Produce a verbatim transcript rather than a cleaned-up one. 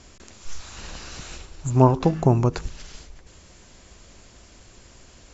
в мортал комбат